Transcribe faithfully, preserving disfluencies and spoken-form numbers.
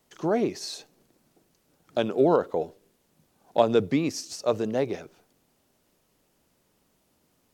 Grace, an oracle on the beasts of the Negev.